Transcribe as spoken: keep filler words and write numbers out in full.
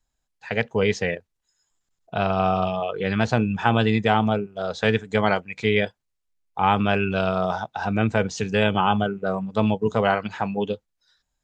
حاجات كويسه يعني. آه يعني مثلا محمد هنيدي عمل آه، صعيدي في الجامعه الامريكيه، عمل آه، همام في امستردام، عمل آه، رمضان مبروك ابو العالمين حموده.